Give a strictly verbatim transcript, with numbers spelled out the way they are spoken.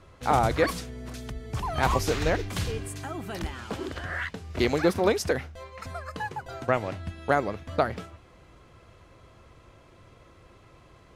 Uh, gift. Apple sitting there. It's over now. Game one goes to Linkster. Round one. Round one. Sorry.